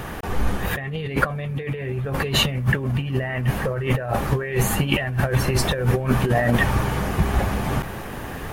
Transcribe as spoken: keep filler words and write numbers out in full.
Fanny recommended a relocation to DeLand, Florida, where she and her sister owned land.